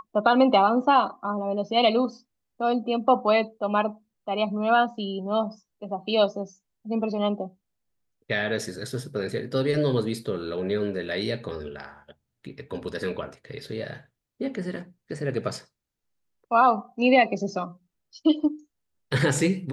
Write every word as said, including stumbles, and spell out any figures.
totalmente avanza a la velocidad de la luz. Todo el tiempo puede tomar tareas nuevas y nuevos desafíos. Es, es impresionante. Claro, eso, eso es el potencial. Todavía no hemos visto la unión de la I A con la qui- computación cuántica. Y eso ya, ya, ¿qué será? ¿Qué será que pasa? Wow, ni idea qué es eso. Ah, sí.